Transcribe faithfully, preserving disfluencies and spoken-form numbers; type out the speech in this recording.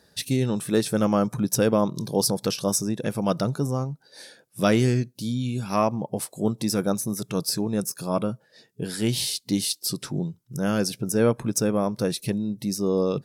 gehen und vielleicht, wenn er mal einen Polizeibeamten draußen auf der Straße sieht, einfach mal Danke sagen, weil die haben aufgrund dieser ganzen Situation jetzt gerade richtig zu tun. Ja, also ich bin selber Polizeibeamter, ich kenne diese